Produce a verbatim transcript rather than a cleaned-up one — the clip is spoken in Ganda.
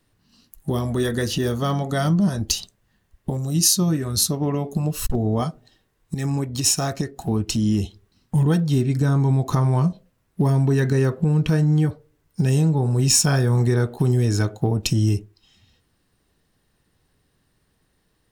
Wambuyaga kyeyava amugamba nti omuyise oyo nsobola okumufuuwa ne muggisaako ekkooti ye. Olwajja ebigambo mu kamwa, Wambuyaga yakunta nnyo naye ng'omuyise ayongera kunyweza kkooti ye.